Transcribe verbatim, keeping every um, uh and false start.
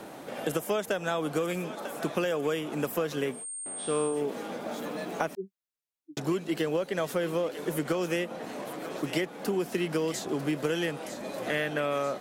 It's the first time now we're going to play away in the first leg. So I think it's good. It can work in our favor. If we go there, we get two or three goals, it will be brilliant. And uh,